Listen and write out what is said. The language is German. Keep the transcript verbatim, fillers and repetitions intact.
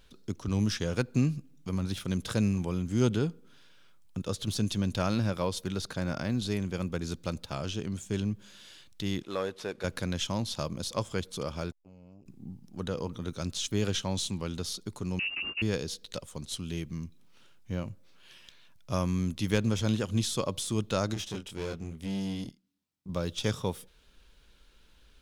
ökonomisch ja retten, wenn man sich von ihm trennen wollen würde. Und aus dem Sentimentalen heraus will das keiner einsehen, während bei dieser Plantage im Film die Leute gar keine Chance haben, es aufrechtzuerhalten oder, oder ganz schwere Chancen, weil das ökonomisch schwer ist, davon zu leben. Ja. Ähm, die werden wahrscheinlich auch nicht so absurd dargestellt werden wie bei Tschechow.